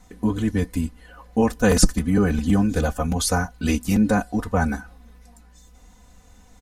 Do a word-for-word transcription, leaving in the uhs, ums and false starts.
Ugly Betty, Horta escribió el guion de la famosa "Leyenda urbana".